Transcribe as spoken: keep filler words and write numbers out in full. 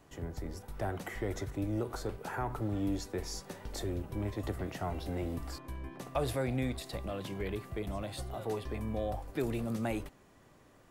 opportunities. Dan creatively looks at how can we use this to meet a different child's needs. I was very new to technology, really, being honest. I've always been more building and make.